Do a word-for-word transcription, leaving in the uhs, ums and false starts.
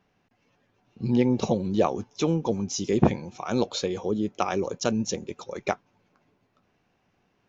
唔認同由中共自己平反六四可以帶來真正嘅改革